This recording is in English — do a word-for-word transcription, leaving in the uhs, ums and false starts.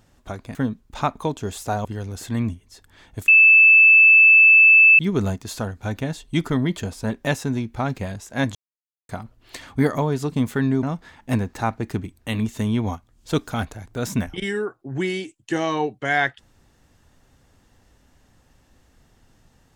podcast, different pop culture style for your listening needs. If you would like to start a podcast, you can reach us at s n d podcast at gmail dot com. We are always looking for new, and the topic could be anything you want. So contact us now. Here we go back.